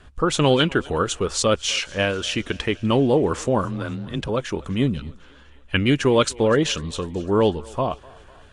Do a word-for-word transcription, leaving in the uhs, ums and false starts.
personal intercourse with such as she could take no lower form than intellectual communion, and mutual explorations of the world of thought.